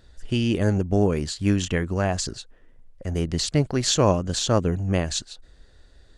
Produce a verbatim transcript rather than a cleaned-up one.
He and the boys used their glasses, and they distinctly saw the Southern masses.